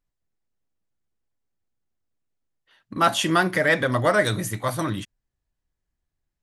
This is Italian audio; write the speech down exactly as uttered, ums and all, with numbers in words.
Ma ci mancherebbe, ma guarda che questi qua sono gli